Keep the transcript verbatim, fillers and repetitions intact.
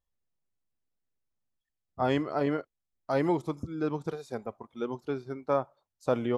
A mí, a mí, me- a mí me gustó el Xbox trescientos sesenta porque el Xbox trescientos sesenta salió